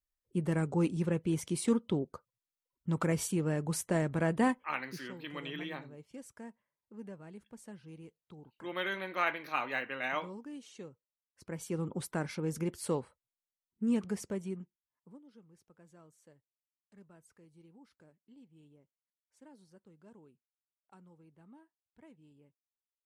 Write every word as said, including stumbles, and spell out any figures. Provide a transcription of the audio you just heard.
и дорогой европейский сюртук, но красивая густая борода и шелковая феска выдавали в пассажире турка. «Долго еще?» — спросил он у старшего из гребцов. «Нет, господин. Вон уже мыс показался. Рыбацкая деревушка левее, сразу за той горой, а новые дома правее.